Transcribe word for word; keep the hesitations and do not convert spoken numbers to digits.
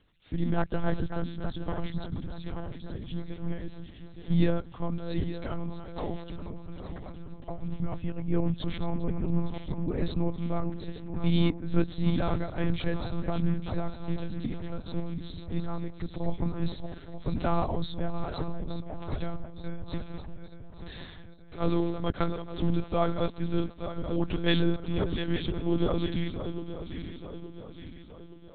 Für die Märkte heißt es, dass das Überraschungspotenzial sehr gering ist. Hier kommt es jetzt ganz auf, auch nicht mehr auf die Regierung zu schauen, sondern nur auf die U S-Notenbank. Wie wird sie die Lage einschätzen, wann sagt sie, dass die Inflationsdynamik gebrochen ist. Von da aus wäre also ja, also man kann zumindest sagen, dass diese rote Welle, die jetzt erwischt wurde, also die